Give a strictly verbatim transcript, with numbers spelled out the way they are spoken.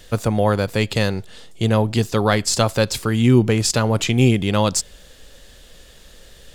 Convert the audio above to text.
with them more, that they can, you know, get the right stuff that's for you based on what you need. You know, it's